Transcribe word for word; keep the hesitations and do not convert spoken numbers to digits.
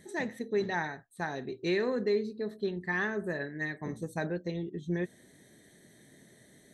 consegue se cuidar, sabe? Eu, desde que eu fiquei em casa, né, como você sabe, eu tenho os meus